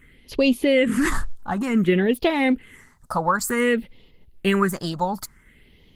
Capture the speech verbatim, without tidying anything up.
persuasive, again, generous term, coercive, and was able